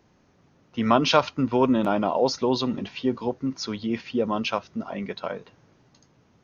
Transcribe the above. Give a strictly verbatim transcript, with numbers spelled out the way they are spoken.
Die Mannschaften wurden in einer Auslosung in vier Gruppen zu je vier Mannschaften eingeteilt.